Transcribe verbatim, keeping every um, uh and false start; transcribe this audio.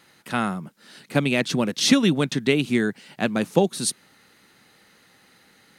com. Coming at you on a chilly winter day here at my folks'